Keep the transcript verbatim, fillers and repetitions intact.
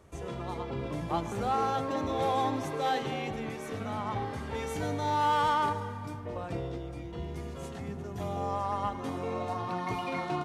А за окном стоит весна, весна по имени Светлана.